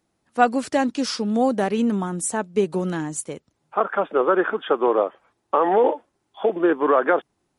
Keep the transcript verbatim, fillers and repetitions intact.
و گفتند که شما در این منصب بیگانه هستید. هر کس نظر خودش دارد، اما خوب میبره. اگر